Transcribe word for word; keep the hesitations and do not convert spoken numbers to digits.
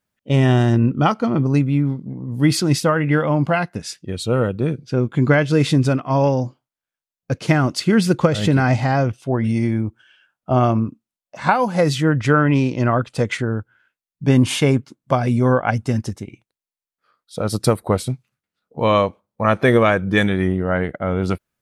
And Malcolm, I believe you recently started your own practice. Yes, sir, I did. So congratulations on all accounts. Here's the question I have for you. Um, how has your journey in architecture been shaped by your identity? So that's a tough question. Well, when I think of identity, right, uh, there's a